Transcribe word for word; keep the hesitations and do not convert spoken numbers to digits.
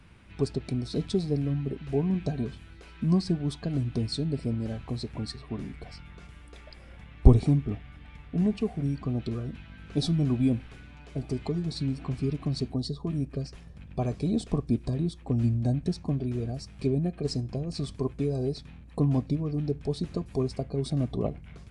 puesto que en los hechos del hombre voluntarios no se busca la intención de generar consecuencias jurídicas. Por ejemplo, un hecho jurídico natural es un aluvión, al que el Código Civil confiere consecuencias jurídicas para aquellos propietarios colindantes con riberas que ven acrecentadas sus propiedades con motivo de un depósito por esta causa natural.